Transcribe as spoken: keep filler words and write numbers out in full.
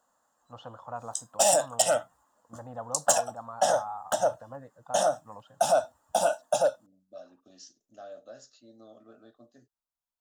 no sé, mejorar la situación, o venir a Europa o ir a, a, a Norteamérica, no lo sé. Vale, pues la verdad es que no lo, lo he contemplado.